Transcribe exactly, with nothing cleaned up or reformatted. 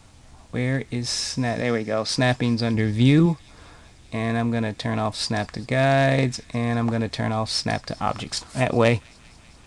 Where is snap? There we go. Snapping's under view. And I'm going to turn off snap to guides. And I'm going to turn off snap to objects. That way